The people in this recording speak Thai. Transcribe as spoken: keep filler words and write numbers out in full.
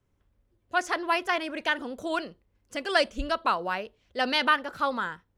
เพราะฉันไว้ใจในบริการของคุณฉันก็เลยทิ้งกระเป๋าไว้แล้วแม่บ้านก็เข้ามา